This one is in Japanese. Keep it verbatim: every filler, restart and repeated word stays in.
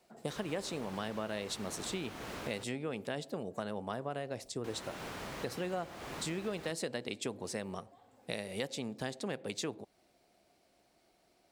やはり家賃は前払いしますし、えー、従業員に対してもお金を前払いが必要でした。でそれが従業員に対しては大体いちおくごせんまん、えー、家賃に対してもやっぱりいちおく